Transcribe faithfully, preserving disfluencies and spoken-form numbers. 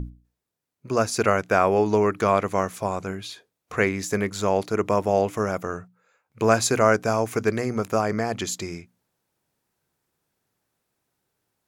Blessed art thou, O Lord God of our fathers, praised and exalted above all forever. Blessed art thou for the name of thy majesty.